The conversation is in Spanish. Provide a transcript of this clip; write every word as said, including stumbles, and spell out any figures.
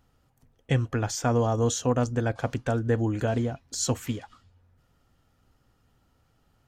Emplazado a dos horas de la capital de Bulgaria, Sofía.